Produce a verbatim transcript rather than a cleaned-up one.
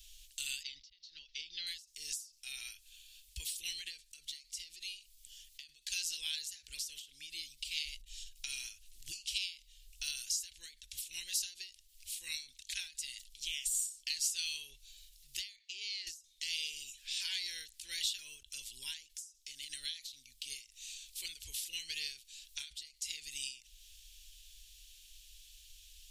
Uh, intentional ignorance is uh, performative objectivity, and because a lot of this happened on social media, you can't, uh, we can't uh, separate the performance of it from the content. Yes. And so there is a higher threshold of likes and interaction you get from the performative objectivity